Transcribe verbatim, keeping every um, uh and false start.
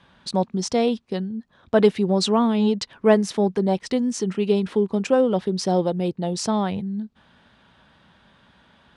was not mistaken, but if he was right, Ransford the next instant regained full control of himself and made no sign.